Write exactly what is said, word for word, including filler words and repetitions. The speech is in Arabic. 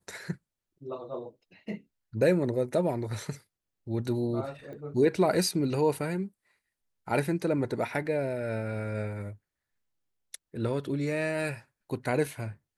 لا غلط. دايما غلط طبعا غلط. ود- و... معاك بس. ويطلع اسم اللي هو فاهم. عارف انت لما تبقى حاجة اللي هو تقول ياه كنت عارفها.